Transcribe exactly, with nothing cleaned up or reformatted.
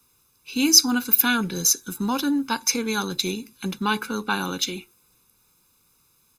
He is one of the founders of modern bacteriology and microbiology.